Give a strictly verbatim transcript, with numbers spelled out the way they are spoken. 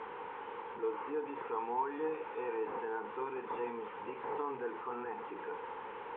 Lo zio di sua moglie era il senatore James Dixon del Connecticut.